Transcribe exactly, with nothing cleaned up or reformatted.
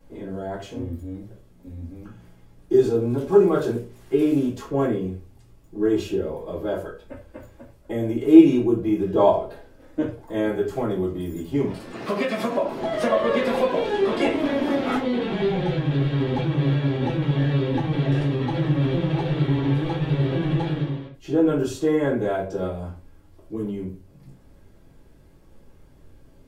interaction, mm-hmm. Mm-hmm. is a, pretty much an eighty twenty ratio of effort. And the eighty would be the dog, and the twenty would be the human. Go get the football! Someone go get the football! Go get it! She doesn't understand that uh, when you